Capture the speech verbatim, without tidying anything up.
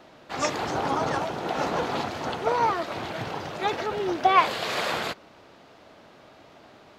Look, they're coming back.